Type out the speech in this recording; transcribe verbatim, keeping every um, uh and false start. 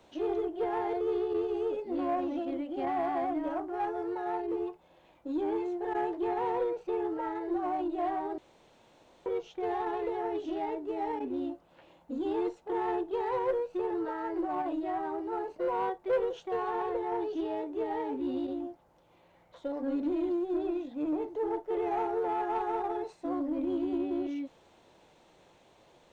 Жүргәли, жүргәл абалмали, Еш брагәл силманоя, Штәлә җәдәли, Еш брагәл силманоя, Носматы штәлә җәдәли. Согриш де тукряла, согриш,